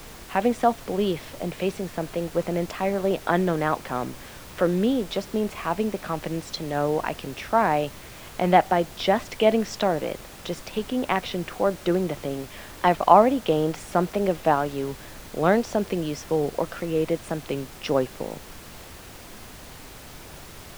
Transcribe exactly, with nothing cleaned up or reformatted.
Having self-belief and facing something with an entirely unknown outcome, for me, just means having the confidence to know I can try, and that by just getting started, just taking action toward doing the thing, I've already gained something of value, learned something useful, or created something joyful.